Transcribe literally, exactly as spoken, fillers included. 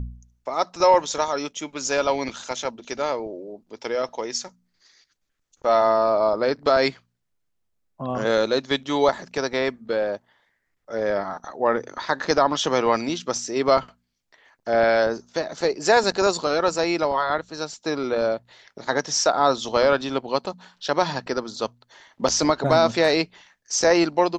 فقعدت ادور بصراحه على اليوتيوب ازاي الون الخشب كده وبطريقه كويسه. فلقيت بقى ايه، اه. آه، لقيت فيديو واحد كده جايب آه، آه، ور- حاجه كده عامله شبه الورنيش، بس ايه بقى، آه، في في ازازه كده صغيره، زي لو عارف ازازه ال- الحاجات الساقعه الصغيره دي اللي بغطا، شبهها كده بالظبط. بس ما ك- بقى فيها فاهمك. ايه، سايل برضو